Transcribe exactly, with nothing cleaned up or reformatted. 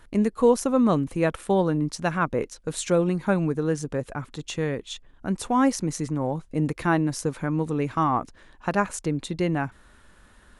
In the course of a month he had fallen into the habit of strolling home with Elizabeth after church, and twice Missus North, in the kindness of her motherly heart, had asked him to dinner.